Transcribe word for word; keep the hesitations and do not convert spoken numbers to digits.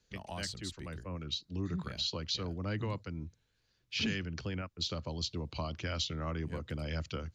no, awesome to speaker. from my phone is ludicrous. Yeah, like, so yeah. when I go up and shave and clean up and stuff, I'll listen to a podcast or an audiobook, yep. and I have to